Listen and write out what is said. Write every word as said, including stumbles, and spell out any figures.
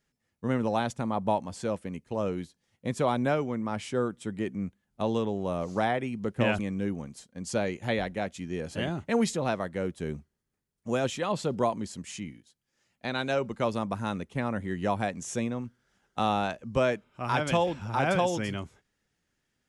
remember the last time I bought myself any clothes. And so I know when my shirts are getting a little uh, ratty because yeah. in new ones and say, hey, I got you this. And, yeah. and we still have our go-to. Well, she also brought me some shoes. And I know because I'm behind the counter here, y'all hadn't seen them. Uh, but I, I told I, I told seen them.